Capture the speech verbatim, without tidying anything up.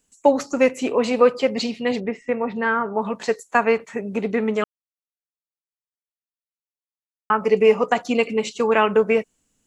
spoustu věcí o životě dřív, než by si možná mohl představit, kdyby měl a kdyby jeho tatínek nešťoural do věcí